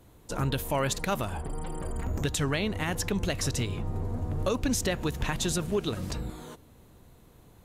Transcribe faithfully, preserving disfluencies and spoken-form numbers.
under forest cover. The terrain adds complexity. Open steppe with patches of woodland.